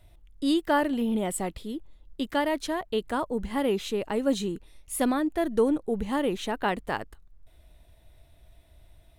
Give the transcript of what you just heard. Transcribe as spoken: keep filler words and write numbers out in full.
E car लिहिण्यासाठी इकाराच्या एका उभ्या रेषेऐवजी समांतर दोन उभ्या रेषा काढतात.